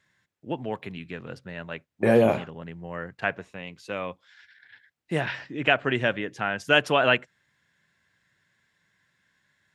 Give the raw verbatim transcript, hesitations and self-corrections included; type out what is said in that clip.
what more can you give us, man? Like, what yeah, can yeah. you handle anymore type of thing. So yeah, it got pretty heavy at times. So that's why, like,